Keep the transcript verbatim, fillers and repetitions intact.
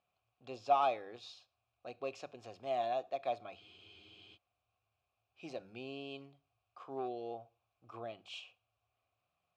desires, like wakes up and says, man, that, that guy's my... He's a mean, cruel Grinch.